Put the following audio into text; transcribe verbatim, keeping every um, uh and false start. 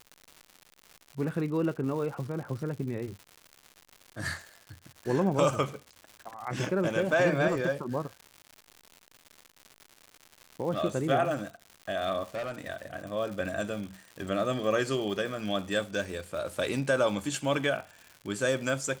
وفي الاخر يجي يقول لك ان هو ايه، هوصلك هوصلك كيميائيه. والله ما بهزر. عشان كده انا بتلاقي حاجات فاهم، غريبه ايوه ايوه. بتحصل بره. فهو ما شيء أصل غريب يعني. فعلا، هو فعلا يعني هو البني ادم البني ادم غرايزه دايما مودياه في داهيه، ف... فانت لو مفيش مرجع وسايب نفسك